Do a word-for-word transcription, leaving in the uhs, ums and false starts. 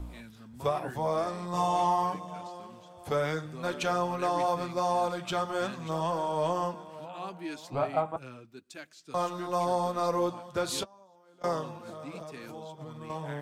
فاعف عنا فإنك أولى بذلك منا الله نرد سائلا